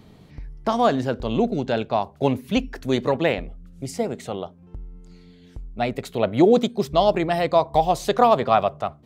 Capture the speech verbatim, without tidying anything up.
Tavaliselt on lugudel ka konflikt või probleem. Mis see võiks olla? Näiteks tuleb joodikust naabrimehega kahasse kraavi kaevata